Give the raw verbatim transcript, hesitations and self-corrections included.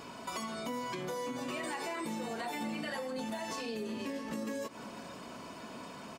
Muy bien la cancho, la gente linda de Bunicachi.